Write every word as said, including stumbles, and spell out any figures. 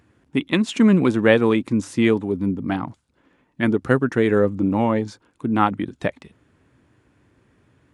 The instrument was readily concealed within the mouth, and the perpetrator of the noise could not be detected.